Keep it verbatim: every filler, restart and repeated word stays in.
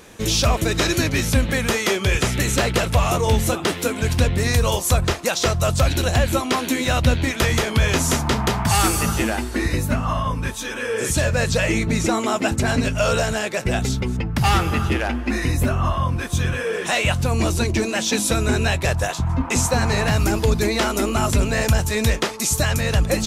Şaf edir mi bizim birliğimiz? Biz eğer var olsak, bütünlükte bir olsak, yaşatacaktır her zaman dünyada birliğimiz. And içirək, biz de and içirik, sevəcəyik biz ana vətəni ölənə qədər. And içirək, biz de and içirik, həyatımızın günəşi sönənə qədər. İstəmirəm mən bu dünyanın nazı nemətini, İstəmirəm heç